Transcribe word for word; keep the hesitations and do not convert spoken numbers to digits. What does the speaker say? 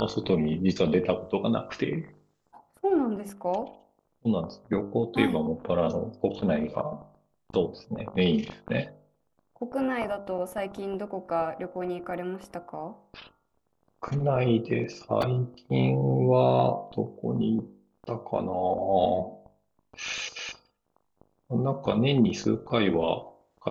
外に実は出たことがなくて、そうなんですか？そうなんです。旅行といえばもっぱらあの国内がそうですね、メインですね。国内だと最近どこか旅行に行かれましたか？国内で最近はどこに行ったかな。なんか年に数回は